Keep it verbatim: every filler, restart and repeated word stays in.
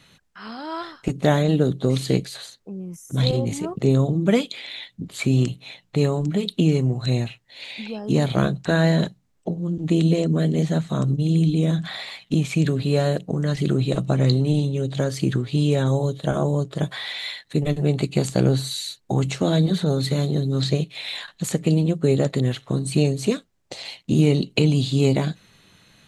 ¡Ah! que traen los dos sexos. ¿En Imagínese, serio? de hombre, sí, de hombre y de mujer. Y Y ahí, arranca un dilema en esa familia y cirugía, una cirugía para el niño, otra cirugía, otra, otra. Finalmente que hasta los ocho años o doce años, no sé, hasta que el niño pudiera tener conciencia y él eligiera